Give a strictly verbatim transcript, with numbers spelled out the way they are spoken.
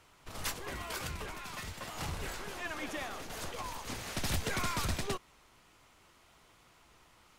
Enemy down!